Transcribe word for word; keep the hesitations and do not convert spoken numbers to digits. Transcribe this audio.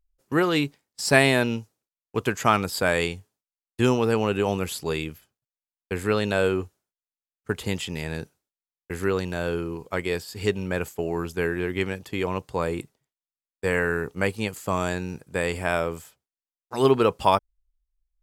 really saying what they're trying to say, doing what they want to do on their sleeve. There's really no pretension in it. There's really no, I guess, hidden metaphors. They're they're giving it to you on a plate. They're making it fun. They have a little bit of pop